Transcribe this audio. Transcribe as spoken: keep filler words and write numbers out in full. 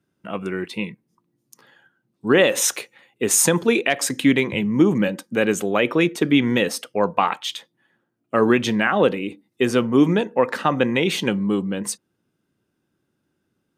of the routine. Risk is simply executing a movement that is likely to be missed or botched. Originality is a movement or combination of movements